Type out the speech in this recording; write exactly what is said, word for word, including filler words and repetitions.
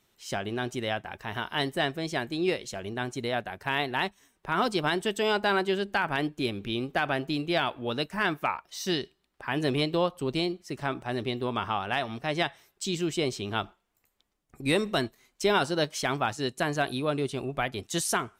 小铃铛记得要打开哈，按赞、分享、订阅，小铃铛记得要打开。来，盘后解盘最重要当然就是大盘点评、大盘定调。我的看法是盘整偏多，昨天是看盘整偏多嘛，好，来我们看一下技术线型哈。原本姜老师的想法是站上一万六千五百点之上，